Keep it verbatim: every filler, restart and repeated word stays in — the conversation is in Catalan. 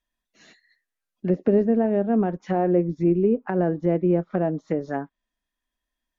Després de la guerra marxà a l'exili a l'Algèria francesa.